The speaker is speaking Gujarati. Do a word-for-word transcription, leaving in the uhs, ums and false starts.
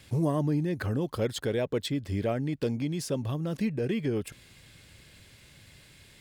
હું આ મહિને ઘણો ખર્ચ કર્યા પછી ધિરાણની તંગીની સંભાવનાથી ડરી ગયો છું.